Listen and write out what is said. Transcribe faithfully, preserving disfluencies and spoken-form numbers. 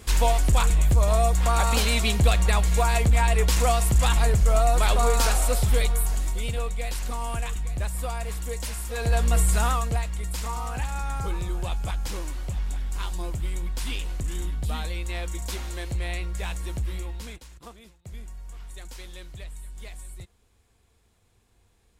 Fuck, fuck, fuck, I believe in God, now why me I dey prosper. My ways are so straight, you know get corner. That's why the streets is still in my song like it's corner. Oluwa Bakun, I'm a real G, ballin' every game, man, man, that's the real me. See, I'm feeling blessed, yes.